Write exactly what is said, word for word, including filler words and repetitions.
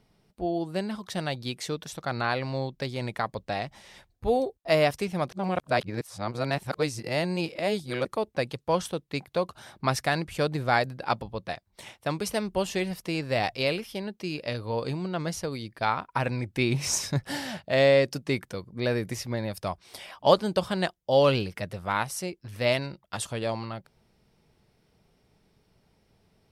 που δεν έχω ξαναγγίξει ούτε στο κανάλι μου ούτε γενικά ποτέ, που ε, αυτή η θεματική μορφωτάκη δεν θα να θα έχει λογικότητα και πώς το TikTok μας κάνει πιο divided από ποτέ. Θα μου πείτε με πώς σου ήρθε αυτή η ιδέα. Η αλήθεια είναι ότι εγώ ήμουνα μέσα εισαγωγικά αρνητής ε, του TikTok. Δηλαδή, τι σημαίνει αυτό? Όταν το είχαν όλοι κατεβάσει, δεν ασχολιόμουν